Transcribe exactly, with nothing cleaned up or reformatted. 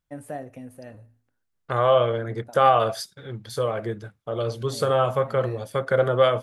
كان سهل كان سهل. اه انا طب جبتها بس- بسرعة جدا. خلاص بص انا ماشي هفكر، يعني. هفكر انا بقى